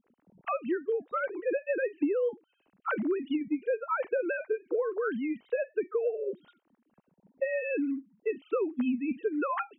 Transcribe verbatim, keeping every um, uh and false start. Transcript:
I'm your co-pilot, and I feel I'm with you because I'm the method for where you set the goals. And it's so easy to not